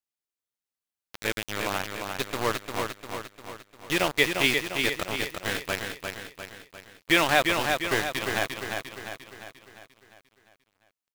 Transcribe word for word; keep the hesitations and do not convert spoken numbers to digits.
live in your life. Get the word, the word, the word, the word. You don't get peace, you don't get the Spirit. You don't have, you don't have Spirit, you don't have Spirit.